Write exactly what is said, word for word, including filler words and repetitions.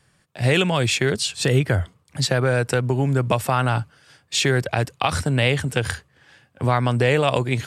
Hele mooie shirts. Zeker. Ze hebben het uh, beroemde Bafana shirt uit achtennegentig... waar Mandela ook in